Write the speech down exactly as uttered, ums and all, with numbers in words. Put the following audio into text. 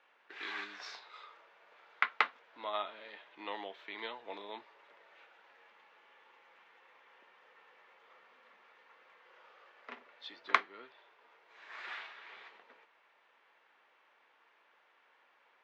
is my normal female, one of them. She's doing good.